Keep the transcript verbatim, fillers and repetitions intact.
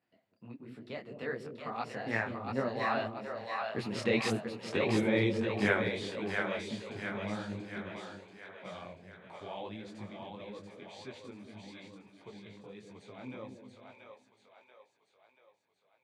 we, we forget that there is a process. Yeah. And there are a lot of there's mistakes that that we made, that we Yeah. made, that we made, that we learned. There's um, qualities to be developed. There's systems to be put into place. And so I know